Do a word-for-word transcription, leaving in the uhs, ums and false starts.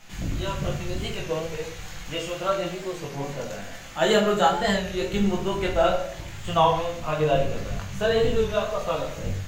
यह प्रतिनिधि के तौर पे यशोधरा देवी को सपोर्ट कर रहे हैं। आइए हम लोग जानते हैं कि ये किन मुद्दों के तहत चुनाव में भागीदारी कर रहे हैं। सर, एक ही आपका स्वागत है।